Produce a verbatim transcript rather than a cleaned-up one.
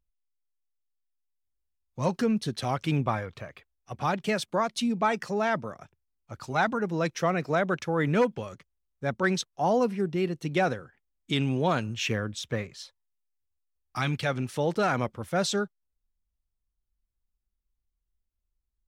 Welcome to Talking Biotech, a podcast brought to you by Collabora, a collaborative electronic laboratory notebook that brings all of your data together in one shared space. I'm Kevin Folta. I'm a professor